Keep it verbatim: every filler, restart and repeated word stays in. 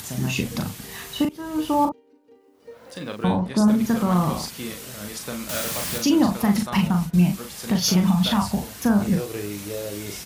学的。所以就是说，跟这个精油在这个配方里面的协同效果，这